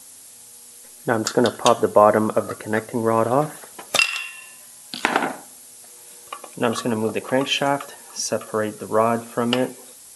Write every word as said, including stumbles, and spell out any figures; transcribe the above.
Now I'm just going to pop the bottom of the connecting rod off. Now I'm just going to move the crankshaft, separate the rod from it,